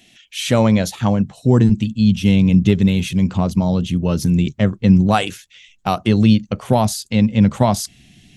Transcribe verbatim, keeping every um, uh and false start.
showing us how important the I Ching and divination and cosmology was in the in life, uh, elite across in in across